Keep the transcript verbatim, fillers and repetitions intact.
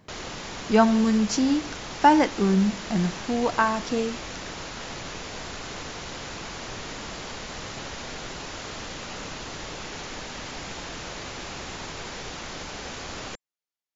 Yong Mun Chee, Violet Oon, and Hoo Ah Kay.